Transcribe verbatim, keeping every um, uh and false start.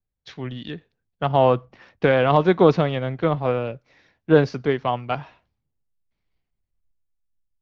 处理，然后对，然后这过程也能更好的认识对方吧。